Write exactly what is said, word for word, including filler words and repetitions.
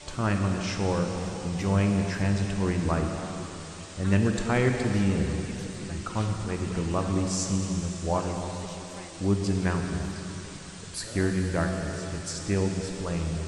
time on the shore, enjoying the transitory light, and then retired to the inn and contemplated the lovely scene of water, woods and mountains, obscured in darkness, yet still displaying